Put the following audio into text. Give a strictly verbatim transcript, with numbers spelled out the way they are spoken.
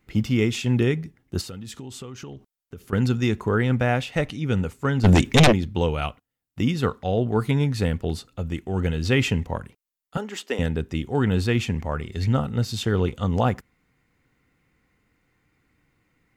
P T A Shindig, the Sunday School Social, the Friends of the Aquarium Bash, heck, even the Friends of the Enemies Blowout. These are all working examples of the organization party. Understand that the organization party is not necessarily unlike